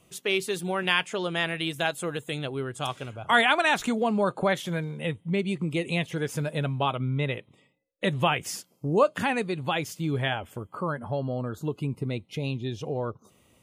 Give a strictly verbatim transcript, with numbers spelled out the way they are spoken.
spaces, more natural amenities, that sort of thing that we were talking about. All right, I'm going to ask you one more question, and maybe you can get answer this in, in about a minute. Advice. What kind of advice do you have for current homeowners looking to make changes or